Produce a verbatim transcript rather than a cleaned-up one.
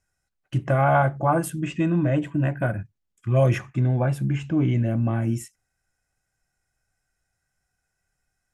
que tá quase substituindo o médico, né, cara? Lógico que não vai substituir, né? Mas